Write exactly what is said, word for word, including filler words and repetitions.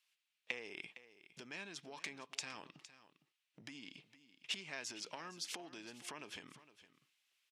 A. The man is walking uptown. B. He has his arms folded in front of him.